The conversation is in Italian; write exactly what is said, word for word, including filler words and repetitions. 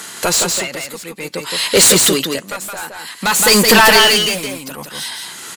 Tasso Peresco, ripeto, e su Twitter, basta, basta entrare lì dentro.